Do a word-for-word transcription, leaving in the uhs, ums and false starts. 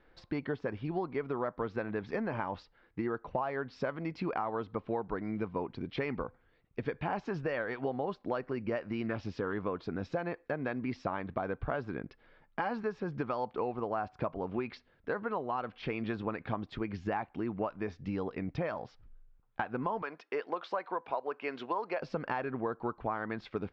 Speaker said he will give the representatives in the House the required seventy-two hours before bringing the vote to the chamber. If it passes there, it will most likely get the necessary votes in the Senate and then be signed by the president. As this has developed over the last couple of weeks, there have been a lot of changes when it comes to exactly what this deal entails. At the moment, it looks like Republicans will get some added work requirements for the